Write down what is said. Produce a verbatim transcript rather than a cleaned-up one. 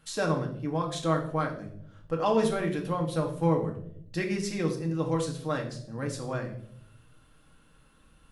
settlement, he walked Stark quietly, but always ready to throw himself forward, dig his heels into the horse's flanks, and race away.